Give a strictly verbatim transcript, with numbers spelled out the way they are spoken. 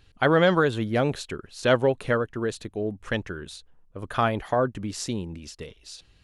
I remember as a youngster several characteristic old printers of a kind hard to be seen these days.